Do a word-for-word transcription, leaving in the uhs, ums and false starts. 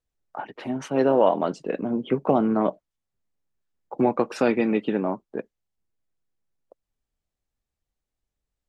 あれ天才だわ、マジで。なんかよくあんな細かく再現できるなって。